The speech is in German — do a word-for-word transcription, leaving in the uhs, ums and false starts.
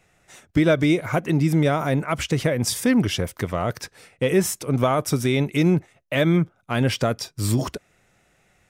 Bela B. hat in diesem Jahr einen Abstecher ins Filmgeschäft gewagt. Er ist und war zu sehen in M, eine Stadt sucht